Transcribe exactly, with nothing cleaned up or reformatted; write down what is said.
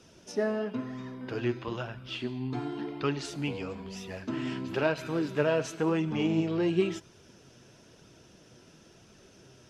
То ли плачем, то ли смеемся. Здравствуй, здравствуй, милый.